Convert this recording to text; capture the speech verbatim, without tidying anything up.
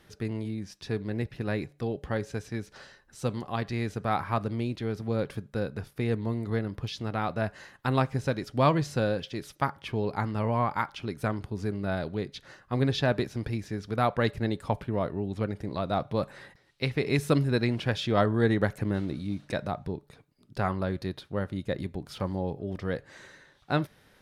It's been used to manipulate thought processes, some ideas about how the media has worked with the, the fear-mongering and pushing that out there. And like I said, it's well-researched, it's factual, and there are actual examples in there, which I'm going to share bits and pieces without breaking any copyright rules or anything like that. But if it is something that interests you, I really recommend that you get that book downloaded wherever you get your books from or order it. Um,